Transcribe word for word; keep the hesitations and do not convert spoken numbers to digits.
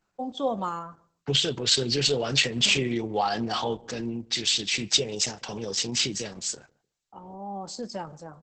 工作吗？不是不是，就是完全去玩，然后跟就是去见一下朋友亲戚这样子。哦，是这样这样。